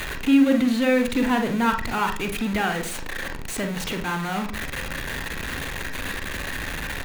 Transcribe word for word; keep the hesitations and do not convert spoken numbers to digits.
"He would deserve to have it knocked off if he does," said Mister Brownlow.